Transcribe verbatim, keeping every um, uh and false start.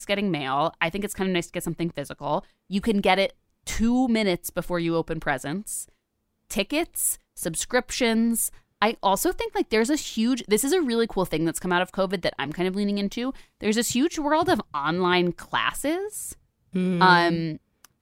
getting mail. I think it's kind of nice to get something physical. You can get it two minutes before you open presents. Tickets, subscriptions. I also think like there's a huge, this is a really cool thing that's come out of COVID that I'm kind of leaning into. There's this huge world of online classes. Mm. Um,